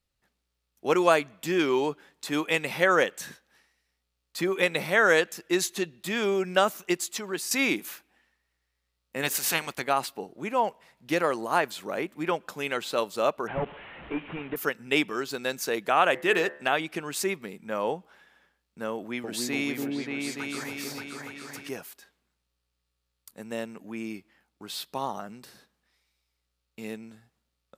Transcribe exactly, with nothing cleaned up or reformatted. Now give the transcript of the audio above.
What do I do to inherit? To inherit is to do nothing, it's to receive. And it's the same with the gospel. We don't get our lives right. We don't clean ourselves up or help eighteen different neighbors and then say, God, I did it, now you can receive me. No, no, we but receive, we, we receive, we receive grace. It's a gift. And then we respond in